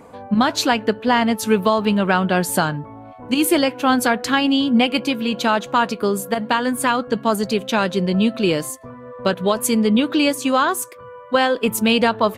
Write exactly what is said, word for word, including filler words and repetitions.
Much like the planets revolving around our sun, these electrons are tiny, negatively charged particles that balance out the positive charge in the nucleus. But what's in the nucleus, you ask? Well, it's made up of